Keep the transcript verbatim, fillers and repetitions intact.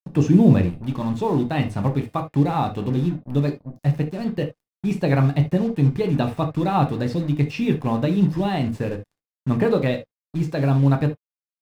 sui numeri, dico non solo l'utenza, ma proprio il fatturato, dove, gli, dove effettivamente Instagram è tenuto in piedi dal fatturato, dai soldi che circolano, dagli influencer. Non credo che Instagram, una piattaforma